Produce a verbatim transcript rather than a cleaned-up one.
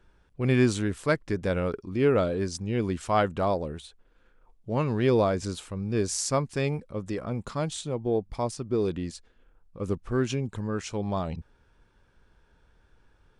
When it is reflected that a lira is nearly five dollars, one realizes from this something of the unconscionable possibilities of the Persian commercial mind.